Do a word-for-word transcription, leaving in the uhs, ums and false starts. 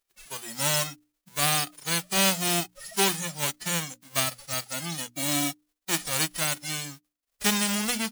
سلیمان و رفاه و صلح حاکم بر سرزمین او اشاره کردیم که نمونه